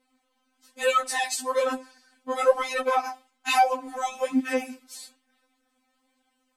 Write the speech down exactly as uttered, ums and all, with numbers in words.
In our text, we're going to we're going to read about how a growing maze.